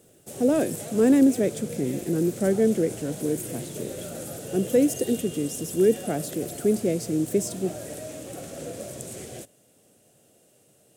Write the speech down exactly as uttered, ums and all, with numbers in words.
Hello, my name is Rachel King and I'm the Program Director of Word Christchurch. I'm pleased to introduce this Word Christchurch twenty eighteen Festival